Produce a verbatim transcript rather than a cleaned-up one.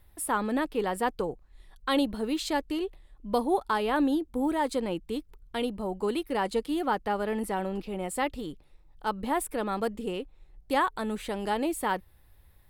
सामना केला जातो आणि भविष्यातील बहुआयामी भूराजनैतिक आणि भौगोलिक राजकीय वातावरण जाणून घेण्यासाठी अभ्यासक्रमामध्ये त्या अनुषंगाने साध